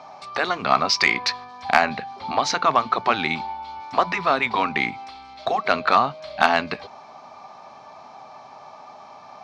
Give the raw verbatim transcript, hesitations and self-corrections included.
Telangana State, and Masakavankapalli, Maddivari Gondi, Kotanka, and